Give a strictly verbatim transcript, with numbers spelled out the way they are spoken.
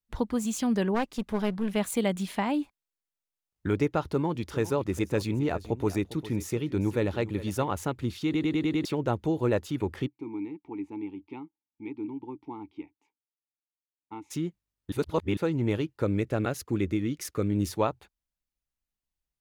Proposition de loi qui pourrait bouleverser la DeFi? Le département du Trésor des États-Unis a proposé toute une série de nouvelles règles visant à simplifier les déductions d'impôts relatives aux crypto-monnaies pour les Américains, mais de nombreux points inquiètent. Ainsi, les feuilles numériques comme MetaMask ou les D E X comme Uniswap